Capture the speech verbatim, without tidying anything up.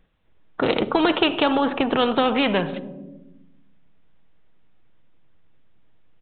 Como é que, que a música entrou na tua vida?